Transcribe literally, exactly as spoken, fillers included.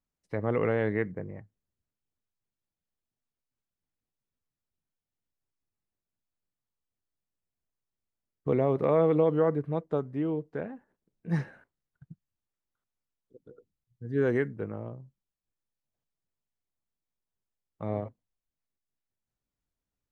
استعماله قليل جدا يعني. فول اوت، اه اللي هو بيقعد يتنطط دي وبتاع. لذيذة جدا اه. اه